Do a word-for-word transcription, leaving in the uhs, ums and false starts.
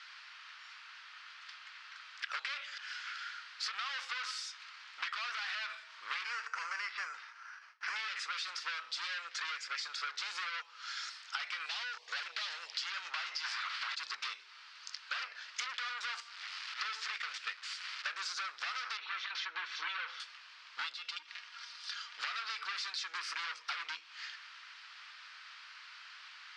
Okay? So now of course, because I have various combinations, three expressions for G M, three expressions for G zero, I can now write down G M by G zero, which is the gain, right? In terms of those three constraints. That is to say, one of the equations should be free of V G T, one of the equations should be free of I D,